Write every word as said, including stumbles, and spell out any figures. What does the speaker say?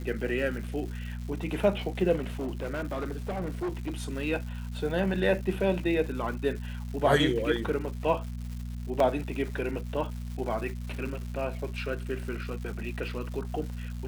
جمبريه من فوق، وتيجي فاتحه كده من فوق. تمام، بعد ما تفتحه من فوق تجيب صينيه صينيه من اللي هي التيفال ديت اللي عندنا، وبعدين ايوه تجيب ايوه كريمه طهي، وبعدين تجيب كريمه طهي وبعدين كريمه طهي تحط شويه فلفل، شويه بابريكا، شويه كركم،